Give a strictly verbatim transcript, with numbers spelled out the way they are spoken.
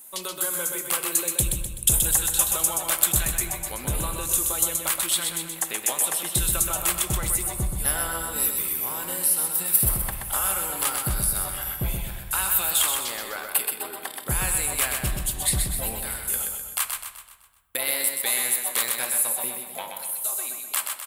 On the gram, everybody liking. Just as the top, I want back to typing. One more London to buy and back to shining. They want some features, I'm not into pricing. Now they be wanting something from me. I don't mind cause I'm happy. I fight strong and rap kick. Rising, got bands, bands, bands, that's something.